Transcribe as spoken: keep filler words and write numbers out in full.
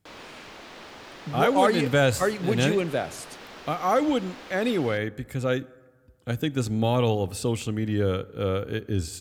I would invest. Are you, would in you any, invest? I, I wouldn't anyway, because I, I think this model of social media uh, is